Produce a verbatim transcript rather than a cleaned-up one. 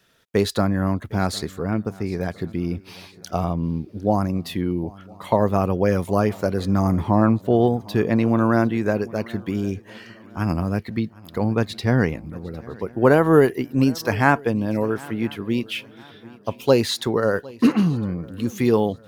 based on your own capacity for empathy. That could be um, wanting to carve out a way of life that is non-harmful to anyone around you. That that could be, I don't know, that could be going vegetarian or whatever. But whatever it needs to happen in order for you to reach a place to where you feel